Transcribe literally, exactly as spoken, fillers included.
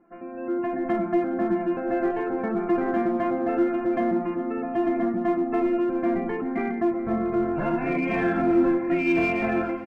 I am the field.